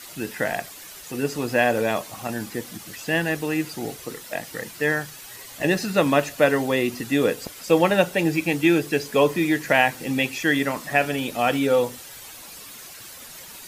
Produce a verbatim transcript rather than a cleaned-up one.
the track. So this was at about one hundred fifty percent, I believe, so we'll put it back right there. And this is a much better way to do it. So one of the things you can do is just go through your track and make sure you don't have any audio